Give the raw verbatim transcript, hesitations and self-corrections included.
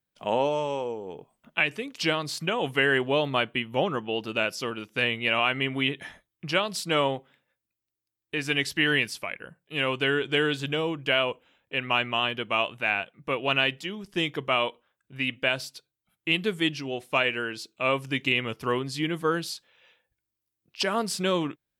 Oh. I think Jon Snow very well might be vulnerable to that sort of thing. You know, I mean, we Jon Snow is an experienced fighter. You know, there there is no doubt in my mind about that. But when I do think about the best individual fighters of the Game of Thrones universe, Jon Snow